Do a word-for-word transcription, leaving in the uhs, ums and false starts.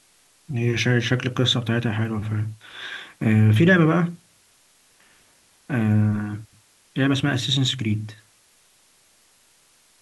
هي شا- شكل القصة بتاعتها حلوة فعلا. آه في لعبة بقى، آه لعبة اسمها اساسنز كريد.